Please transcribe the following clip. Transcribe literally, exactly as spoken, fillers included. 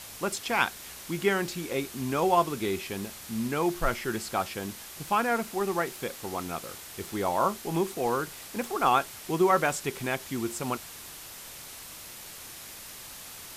Let's chat. We guarantee a no obligation, no pressure discussion to find out if we're the right fit for one another. If we are, we'll move forward, and if we're not, we'll do our best to connect you with someone